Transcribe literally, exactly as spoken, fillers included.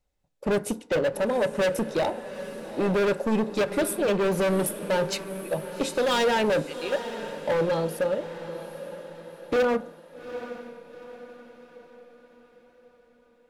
Pratik dene, tamam mı? Pratik yap. Böyle kuyruk yapıyorsun ya, gözlerinin üstünden çıkıyor. İşte eyeliner deniyor. Ondan sonra biraz